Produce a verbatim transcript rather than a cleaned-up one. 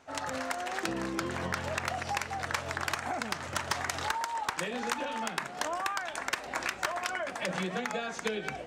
Ladies and gentlemen, if you think that's good,